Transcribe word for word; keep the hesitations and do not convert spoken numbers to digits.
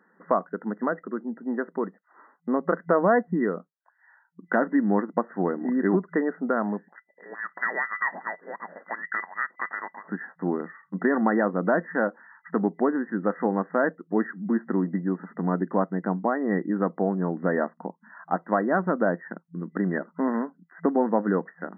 факт, это математика, тут, тут нельзя спорить. Но трактовать ее каждый может по-своему. И тут, конечно, да, мы... существуешь. Например, моя задача, чтобы пользователь зашел на сайт, очень быстро убедился, что мы адекватная компания, и заполнил заявку. А твоя задача, например, угу. чтобы он вовлекся.